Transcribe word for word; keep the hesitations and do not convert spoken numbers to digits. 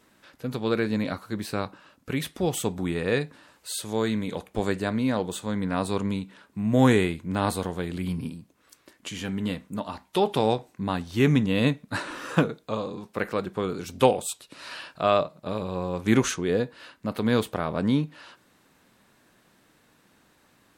Tento podriadený ako keby sa prispôsobuje svojimi odpovediami alebo svojimi názormi mojej názorovej línii. Čiže mne. No a toto ma jemne, v preklade povedať, že dosť vyrušuje na tom jeho správaní.